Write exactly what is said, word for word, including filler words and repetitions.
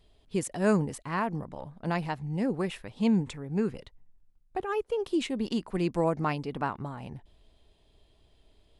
His own is admirable, and I have no wish for him to remove it. But I think he should be equally broad-minded about mine.